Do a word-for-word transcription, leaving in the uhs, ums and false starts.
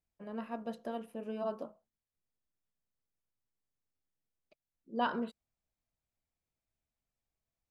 ان انا حابة اشتغل في الرياضة. لا مش